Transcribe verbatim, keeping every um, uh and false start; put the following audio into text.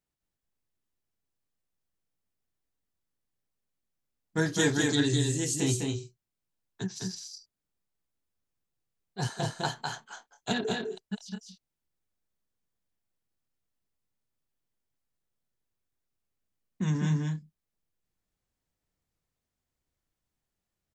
Por quê? Porque eles existem. Uhum.